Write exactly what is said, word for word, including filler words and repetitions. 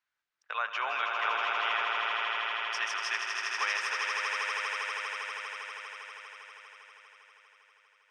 Ela Jonga, que é hoje em dia, não sei se você conhece.